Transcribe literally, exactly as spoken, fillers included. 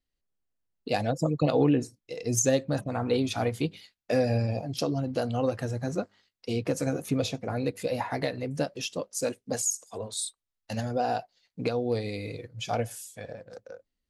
يعني مثلًا ممكن أقول إز إزيك مثلًا عاملة إيه مش عارف إيه، آآ إن شاء الله هنبدأ النهارده كذا، كذا، آآ كذا، كذا، في مشاكل عندِك، في أي حاجة، نبدأ قشطة، سالك بس خلاص. إنما بقى جو مش عارف